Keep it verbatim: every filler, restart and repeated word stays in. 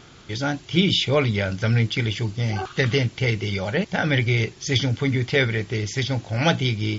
이산 디 쇼리안 잠는 찔리 쇼게 때된 때대 요래 아메리게 세션 분규 테브레데 세션 공마디기